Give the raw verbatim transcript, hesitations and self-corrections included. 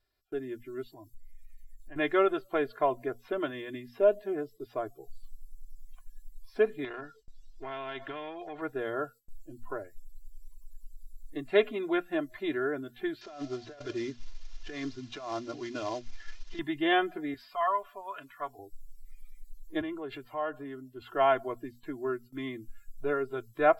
city of Jerusalem. And they go to this place called Gethsemane, and he said to his disciples, "Sit here while I go over there and pray." And taking with him Peter and the two sons of Zebedee, James and John, that we know, he began to be sorrowful and troubled. In English, it's hard to even describe what these two words mean. There is a depth